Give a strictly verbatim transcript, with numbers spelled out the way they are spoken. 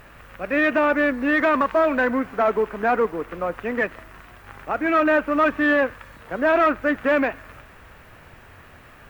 ပတေသာပင်မြေကမပေါက်နိုင်ဘူးဆိုတာကိုခမရတို့ကိုကျွန်တော်ရှင်းခဲ့တယ်။ဘာဖြစ်လို့လဲဆိုလို့ရှိရင်ခမရတို့စိတ်ထဲမဲ့